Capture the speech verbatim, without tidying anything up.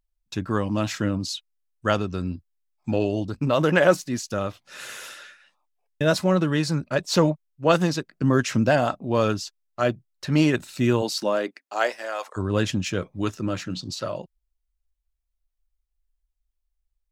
to grow mushrooms rather than mold and other nasty stuff. And that's one of the reasons. I, so one of the things that emerged from that was, I, to me, it feels like I have a relationship with the mushrooms themselves.